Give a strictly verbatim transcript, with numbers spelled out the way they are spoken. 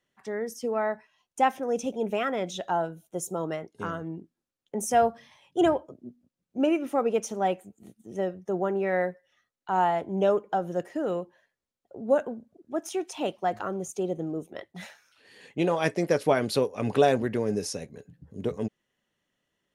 actors who are definitely taking advantage of this moment. Yeah. Um, and so, you know, maybe before we get to like the the one year uh, note of the coup, what what's your take like on the state of the movement? You know, I think that's why I'm so I'm glad we're doing this segment. I'm, do, I'm